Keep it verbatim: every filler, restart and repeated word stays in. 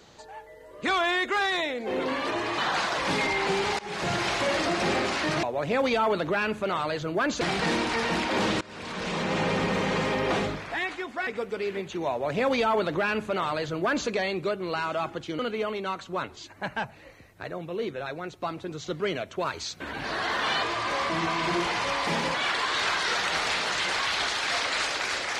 Huey Green! Oh, well, here we are with the grand finales, and once... Thank you, Frank. Good, good evening to you all. Well, here we are with the grand finales, and once again, good and loud opportunity only knocks once. I don't believe it. I once bumped into Sabrina twice.